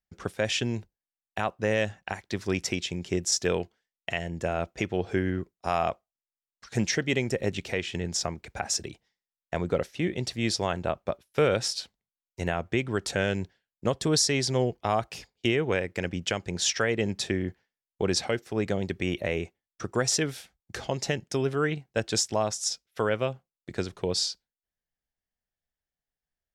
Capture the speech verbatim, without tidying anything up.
profession out there actively teaching kids still, and uh, people who are contributing to education in some capacity. And we've got a few interviews lined up. But first, in our big return, not to a seasonal arc here, we're going to be jumping straight into what is hopefully going to be a progressive content delivery that just lasts forever, because of course